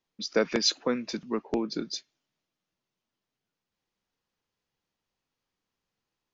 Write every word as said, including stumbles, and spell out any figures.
that this quintet recorded.